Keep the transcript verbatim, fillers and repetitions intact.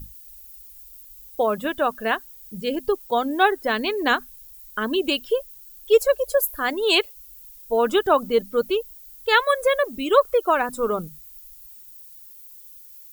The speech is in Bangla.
পর্যটকরা যেহেতু কন্নড় জানেন না, আমি দেখি কিছু কিছু স্থানীয়ের পর্যটকদের প্রতি কেমন যেন বিরক্তিকর আচরণ।